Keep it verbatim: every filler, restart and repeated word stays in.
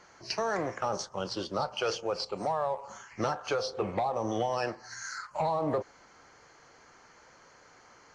term consequences, not just what's tomorrow, not just the bottom line on the